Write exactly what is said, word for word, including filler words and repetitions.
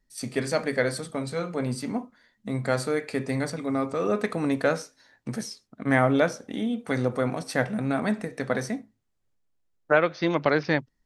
Si quieres aplicar estos consejos, buenísimo. En caso de que tengas alguna otra duda, te comunicas, pues me hablas y pues lo podemos charlar nuevamente, ¿te parece? Claro que sí, me parece.